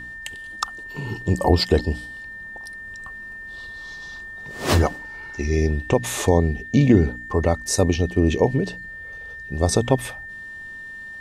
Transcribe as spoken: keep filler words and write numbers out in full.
und ausstecken. Ja, den Topf von Eagle Products habe ich natürlich auch mit, den Wassertopf.